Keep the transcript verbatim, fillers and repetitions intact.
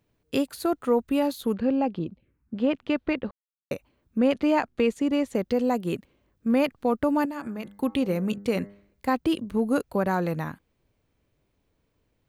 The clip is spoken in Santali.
ᱮᱠᱥᱳᱴᱨᱚᱯᱤᱭᱟ ᱥᱩᱫᱷᱟᱹᱨ ᱞᱟᱹᱜᱤᱫ ᱜᱮᱫᱜᱮᱯᱮᱫ ᱦᱚᱨᱟᱨᱮ ᱢᱮᱫ ᱨᱮᱭᱟᱜ ᱯᱮᱥᱤ ᱨᱮ ᱥᱮᱴᱮᱨ ᱞᱟᱹᱜᱤᱫ ᱢᱮᱫ ᱯᱚᱴᱚᱢᱟᱱᱟᱜ ᱢᱮᱫᱠᱩᱴᱤ ᱨᱮ ᱢᱤᱫᱴᱟᱝ ᱠᱟᱹᱴᱤᱡ ᱵᱷᱩᱜᱟᱹᱜ ᱠᱚᱨᱟᱣ ᱞᱮᱱᱟ ᱾